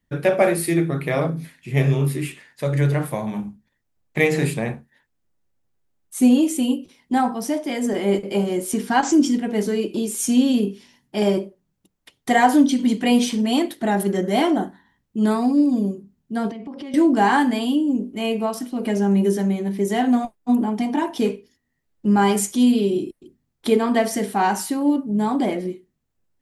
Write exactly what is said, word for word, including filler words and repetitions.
até parecida com aquela de renúncias, só que de outra forma. Crenças, né? Sim, sim. Não, com certeza. É, é, se faz sentido para a pessoa e, e se é, traz um tipo de preenchimento para a vida dela, não não tem por que julgar, nem é igual você falou que as amigas da menina fizeram, não, não, não tem para quê. Mas que, que não deve ser fácil, não deve.